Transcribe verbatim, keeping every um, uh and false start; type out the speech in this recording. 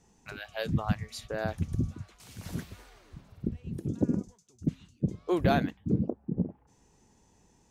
And the headliner's back. Oh, diamond.